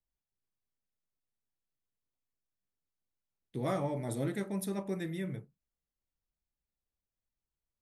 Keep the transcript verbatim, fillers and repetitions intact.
Tu, ah, ó, mas olha o que aconteceu na pandemia, meu.